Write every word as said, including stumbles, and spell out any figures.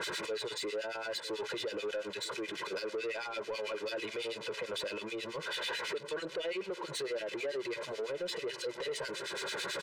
una sociedad, supongo que ya lograron destruir con algo de agua o algo de alimento que no sea lo mismo. De pronto ahí lo consideraría, diría como bueno, sería hasta interesante.